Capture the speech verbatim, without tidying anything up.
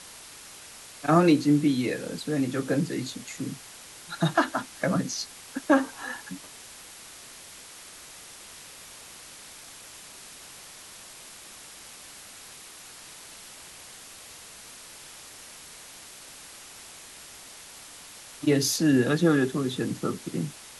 然后你已经毕业了，所以你就跟着一起去，开玩笑。也是，而且我觉得土耳其很特别。